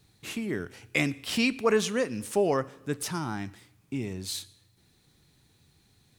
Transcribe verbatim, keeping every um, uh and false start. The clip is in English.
Hear and keep what is written, for the time is